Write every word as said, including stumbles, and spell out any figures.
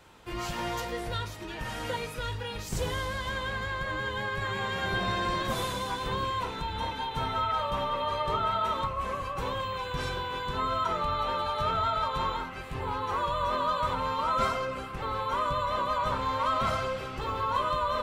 Ты знаешь мне, дай знак прощай.